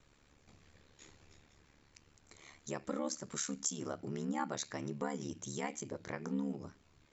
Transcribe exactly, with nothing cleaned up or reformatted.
я просто пошутила у меня башка не болит я тебя прогнула